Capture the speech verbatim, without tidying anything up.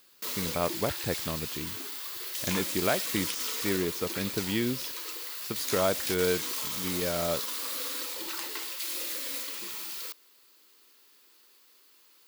about web technology. And if you like these series of interviews, subscribe to it via